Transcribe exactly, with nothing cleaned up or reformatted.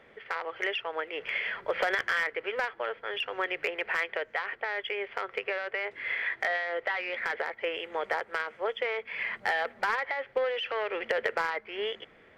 سواحل شمالی استان اردبیل و خراسان شمالی بین پنج تا ده درجه سانتیگراده. دریای خزر طی این مدت مواجه. بعد از بارش ها رویداد بعدی